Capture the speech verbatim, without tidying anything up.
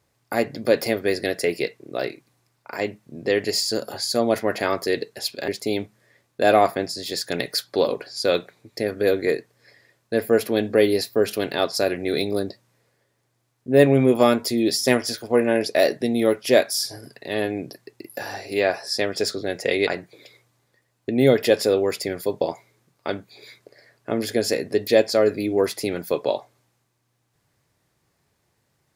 I but Tampa Bay is going to take it. Like I, they're just so, so much more talented. This team, that offense is just going to explode. So Tampa Bay will get their first win. Brady's first win outside of New England. Then we move on to San Francisco forty-niners at the New York Jets. And, uh, yeah, San Francisco's going to take it. I, the New York Jets are the worst team in football. I'm I'm just going to say the Jets are the worst team in football.